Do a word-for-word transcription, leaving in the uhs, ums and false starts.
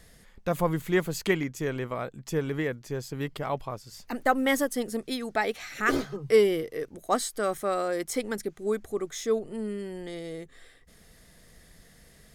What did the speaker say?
Der får vi flere forskellige til at levere, til at levere det til os, så vi ikke kan afpresses. Jamen, der er masser af ting, som E U bare ikke har. øh, råstoffer, ting, man skal bruge i produktionen. Øh.